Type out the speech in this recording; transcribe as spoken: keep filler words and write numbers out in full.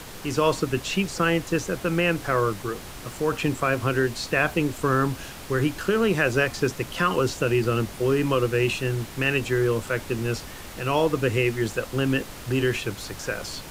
He's also the chief scientist at the Manpower Group, a Fortune five hundred staffing firm where he clearly has access to countless studies on employee motivation, managerial effectiveness, and all the behaviors that limit leadership success.